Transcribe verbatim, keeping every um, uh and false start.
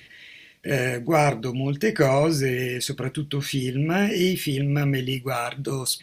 Eh, guardo molte cose, soprattutto film, e i film me li guardo